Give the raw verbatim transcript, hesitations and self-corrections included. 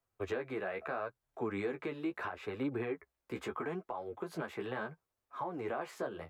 म्हज्या गिरायकाक कुरियर केल्ली खाशेली भेट तिचे कडेन पावूंकच नाशिल्ल्यान हांव निराश जाल्लें.